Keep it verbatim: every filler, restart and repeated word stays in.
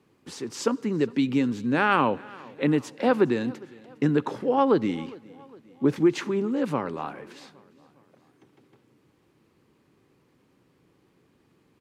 It's something that begins now, and it's evident in the quality with which we live our lives.